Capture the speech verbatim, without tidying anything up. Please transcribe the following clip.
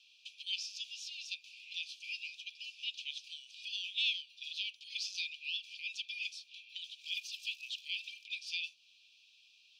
Prices of the season. Plus finance with no interest for a full year. Closeout prices on all kinds of bikes. Mountain Bikes and Fitness grand opening sale.